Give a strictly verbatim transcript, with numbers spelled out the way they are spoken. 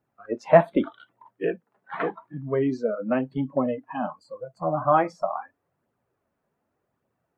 Uh, it's hefty. It, it, it weighs uh, nineteen point eight pounds, so that's on the high side.